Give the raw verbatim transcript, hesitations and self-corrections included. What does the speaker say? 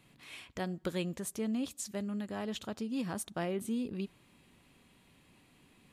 dann bringt es dir nichts, wenn du eine geile Strategie hast, weil sie, wie